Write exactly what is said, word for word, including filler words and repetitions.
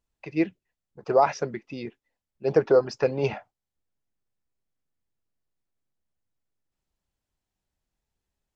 كتير بتبقى احسن بكتير، اللي انت بتبقى مستنيها.